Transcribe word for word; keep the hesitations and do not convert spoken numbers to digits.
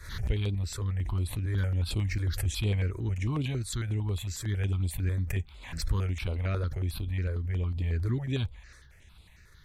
Pa jedno su oni koji studiraju na sveučilištu Sjever u Đurđevcu i drugo su svi redovni studenti s područja grada koji studiraju bilo gdje drugdje.